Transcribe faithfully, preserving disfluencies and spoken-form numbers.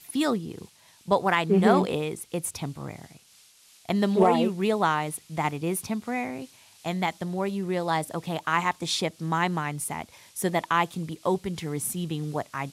feel you. But what I mm-hmm. know is it's temporary. And the more right. you realize that it is temporary, and that the more you realize, okay, I have to shift my mindset so that I can be open to receiving what I